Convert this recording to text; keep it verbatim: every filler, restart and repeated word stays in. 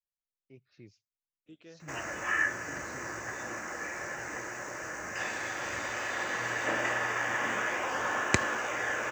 एक चीज, ठीक है।